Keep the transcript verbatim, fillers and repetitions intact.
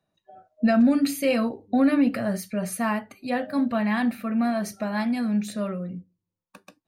Damunt seu, una mica desplaçat, hi ha el campanar en forma d'espadanya d'un sol ull.